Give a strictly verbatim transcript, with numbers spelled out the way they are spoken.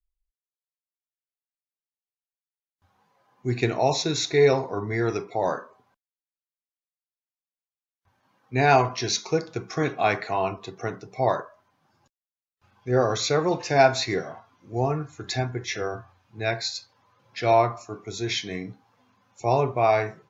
We can also scale or mirror the part. Now just click the print icon to print the part. There are several tabs here. One for temperature, next jog for positioning, followed by